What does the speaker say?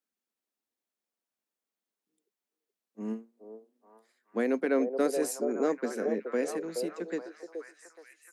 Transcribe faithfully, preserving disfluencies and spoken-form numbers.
Mm. Bueno, pero entonces, no, pues, a ver, puede ser un sitio que